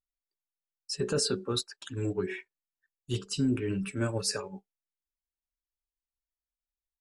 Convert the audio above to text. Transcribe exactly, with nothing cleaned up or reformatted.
C'est à ce poste qu'il mourut, victime d'une tumeur au cerveau.